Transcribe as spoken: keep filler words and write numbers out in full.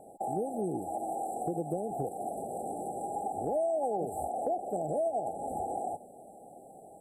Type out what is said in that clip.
Mini to the bench. Whoa! What the hell?